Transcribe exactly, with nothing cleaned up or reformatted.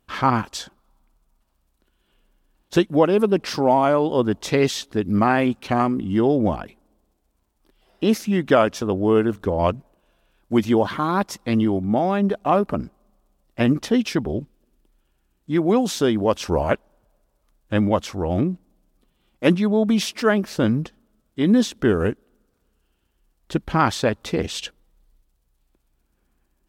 heart. See, whatever the trial or the test that may come your way, if you go to the Word of God with your heart and your mind open and teachable, you will see what's right and what's wrong, and you will be strengthened in the Spirit to pass that test.